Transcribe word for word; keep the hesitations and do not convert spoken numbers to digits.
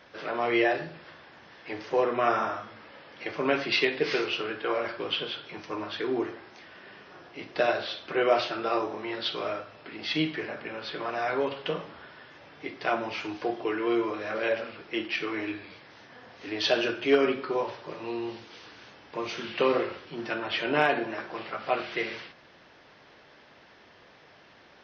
programa vial en forma, en forma eficiente, pero sobre todas las cosas en forma segura. Estas pruebas han dado comienzo a principios, la primera semana de agosto. Estamos un poco luego de haber hecho el, el ensayo teórico con un consultor internacional, una contraparte